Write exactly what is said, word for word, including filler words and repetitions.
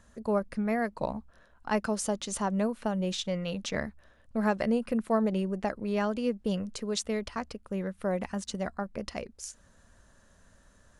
or chimerical. I call such as have no foundation in nature, nor have any conformity with that reality of being to which they are tactically referred as to their archetypes.